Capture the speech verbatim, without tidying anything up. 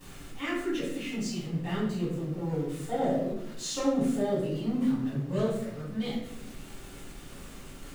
Average efficiency and bounty of the world fall, so fall the income and welfare of men.